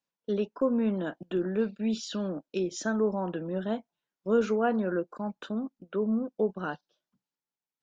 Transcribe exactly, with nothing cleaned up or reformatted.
Les communes de Le Buisson et Saint-Laurent-de-Muret rejoignent le canton d'Aumont-Aubrac.